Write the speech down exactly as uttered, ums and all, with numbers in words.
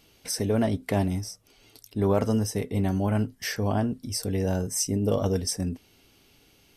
Barcelona y Cannes, lugar donde se enamoran Joan y Soledad siendo adolescentes.